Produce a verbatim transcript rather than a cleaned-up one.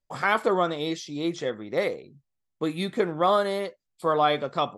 have to run the H G H every day, but you can run it for like a couple